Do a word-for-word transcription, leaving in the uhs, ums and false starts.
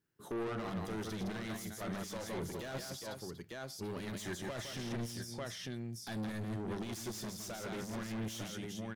record on Thursday nights by myself or with a guest. with a guest. We will answer your questions, questions, and then we will release this on Saturday morning. Saturday morning.